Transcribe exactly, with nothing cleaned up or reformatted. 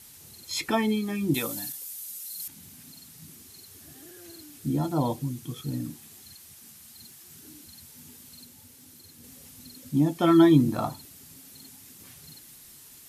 視界にいないんだよね。嫌だわ、ほんとそういうの。見当たらないんだ。